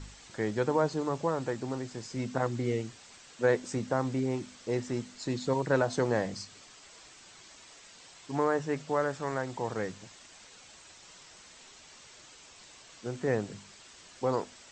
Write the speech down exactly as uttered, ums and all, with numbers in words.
Ok, yo te voy a decir una cuanta y tú me dices si también, re- si también, eh, si, si son relación a eso. Tú me vas a decir cuáles son las incorrectas. ¿No entiendes? Bueno,